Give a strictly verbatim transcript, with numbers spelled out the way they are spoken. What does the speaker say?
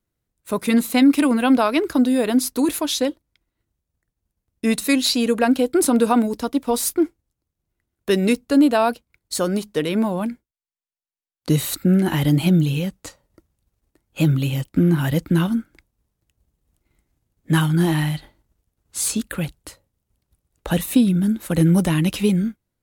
For kun fem kroner om dagen kan du gjøre en stor forskjell. Utfyll giroblanketten som du har mottatt i posten. Benytt den i dag, så nytter det i morgen. Duften er en hemmelighet. Hemmeligheten har et navn. Navnet er Secret, parfymen for den moderne kvinnen.